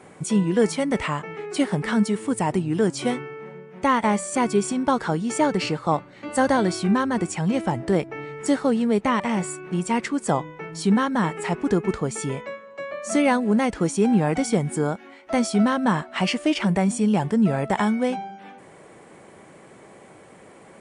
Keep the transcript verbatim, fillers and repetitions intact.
进娱乐圈的他却很抗拒复杂的娱乐圈。大 S 下决心报考艺校的时候，遭到了徐妈妈的强烈反对，最后因为大 S 离家出走，徐妈妈才不得不妥协。虽然无奈妥协女儿的选择，但徐妈妈还是非常担心两个女儿的安危。